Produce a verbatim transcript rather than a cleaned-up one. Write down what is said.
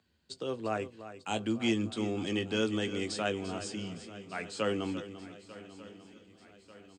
stuff. Like I do get into them, and it does make me excited when I see like certain numbers.